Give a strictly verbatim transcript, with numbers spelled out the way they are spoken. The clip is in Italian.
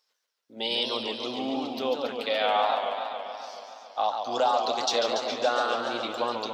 meno del dovuto, perché ha, ha appurato che c'erano più danni di quanto